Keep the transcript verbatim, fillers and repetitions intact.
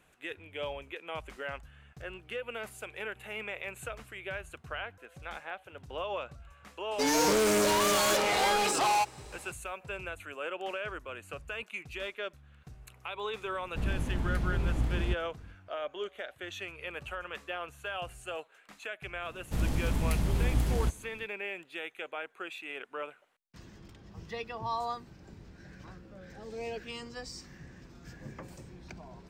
getting going, getting off the ground, and giving us some entertainment and something for you guys to practice, not having to blow a blow a This is something that's relatable to everybody. So thank you, Jacob. I believe they're on the Tennessee River in this video, uh, blue cat fishing in a tournament down south, so check him out. This is a good one. Thanks for sending it in, Jacob. I appreciate it, brother. I'm Jacob Hollum. I'm from El Dorado, Kansas.